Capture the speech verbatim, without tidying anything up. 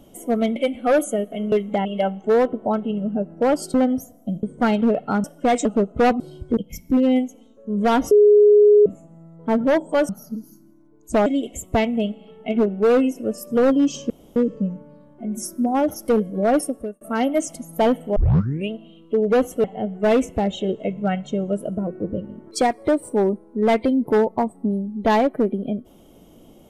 For maintaining herself and will need a war to continue her first films and to find her answer of her problem to experience vast. Her hope was slowly expanding and her worries were slowly shrinking, and the small still voice of her finest self was wondering towards what a very special adventure was about to begin. Chapter four. Letting Go of Me. Diocrates and